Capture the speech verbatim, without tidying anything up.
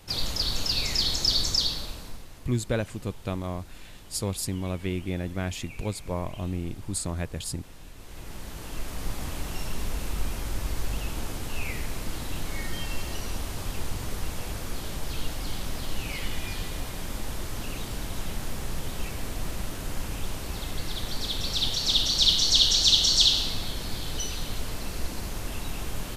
Plusz belefutottam a Source-immal a végén egy másik bossba, ami huszonhetes szint.